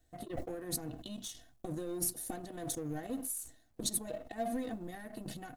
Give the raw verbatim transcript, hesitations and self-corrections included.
executive orders on each of those fundamental rights, which is why every American cannot